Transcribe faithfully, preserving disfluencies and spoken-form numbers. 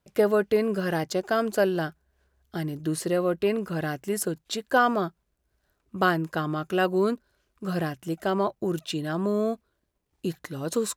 एके वटेन घराचें काम चल्लां आनी दुसरे वटेन घरांतलीं सदचीं कामां. बांदकामाक लागून घरांतलीं कामां उरचिना मूं इतलोच हुस्को.